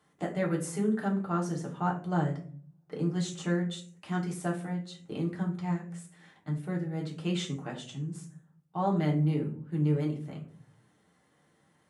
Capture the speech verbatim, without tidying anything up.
that there would soon come causes of hot blood, the English church, county suffrage, the income tax, and further education questions, all men knew who knew anything.